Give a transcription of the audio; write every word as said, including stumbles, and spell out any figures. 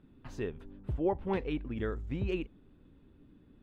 Massive four point eight liter V eight